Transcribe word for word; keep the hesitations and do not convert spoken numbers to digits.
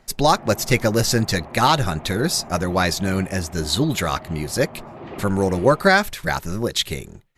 This block, let's take a listen to God Hunters, otherwise known as the Zul'Drak music, from World of Warcraft, Wrath of the Lich King.